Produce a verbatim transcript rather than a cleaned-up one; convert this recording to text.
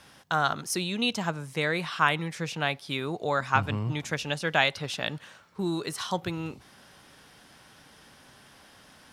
Um, so you need to have a very high nutrition I Q or have mm-hmm. a nutritionist or dietitian who is helping